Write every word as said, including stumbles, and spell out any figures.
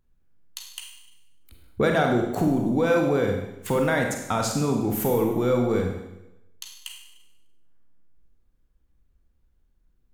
Weather go cool well well for night as snow go fall well well.